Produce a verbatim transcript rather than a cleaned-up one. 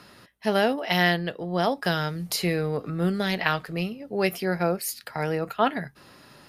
Hello and welcome to Moonlight Alchemy with your host, Carly O'Connor.